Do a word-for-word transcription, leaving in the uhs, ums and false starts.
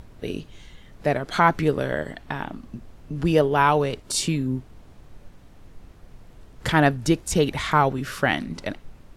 that are popular, um, we allow it to kind of dictate how we friend. And